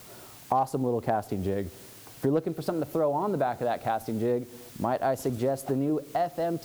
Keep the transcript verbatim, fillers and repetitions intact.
Awesome little casting jig. If you're looking for something to throw on the back of that casting jig, might I suggest the new F M